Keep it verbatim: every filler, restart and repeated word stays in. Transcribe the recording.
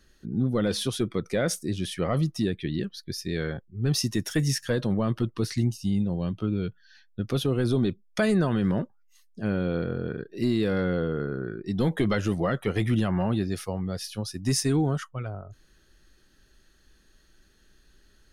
Nous voilà sur ce podcast et je suis ravi de t'y accueillir parce que c'est, euh, même si tu es très discrète, on voit un peu de posts LinkedIn, on voit un peu de, de posts sur le réseau, mais pas énormément. Euh, et, euh, et donc, bah, je vois que régulièrement, il y a des formations, c'est D C O, hein, je crois, là.